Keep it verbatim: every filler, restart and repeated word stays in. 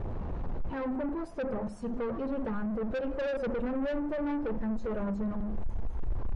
È un composto tossico, irritante, pericoloso per l'ambiente nonché cancerogeno.